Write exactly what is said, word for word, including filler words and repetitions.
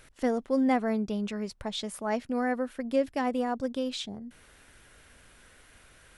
Philip will never endanger his precious life, nor ever forgive Guy the obligation.